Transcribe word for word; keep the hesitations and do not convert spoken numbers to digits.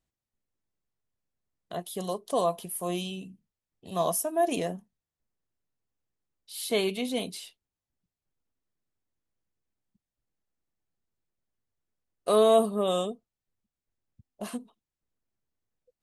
Aqui lotou, aqui foi. Nossa, Maria. Cheio de gente. Aham.